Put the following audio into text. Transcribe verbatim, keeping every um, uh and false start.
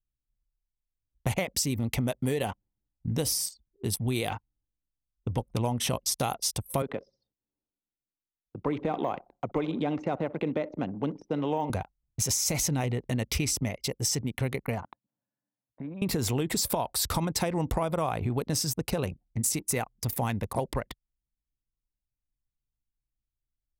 perhaps even commit murder. This is where the book The Long Shot starts to focus. The brief outline: a brilliant young South African batsman, Winston Elonga, is assassinated in a test match at the Sydney Cricket Ground. Then enters Lucas Fox, commentator on Private Eye, who witnesses the killing and sets out to find the culprit.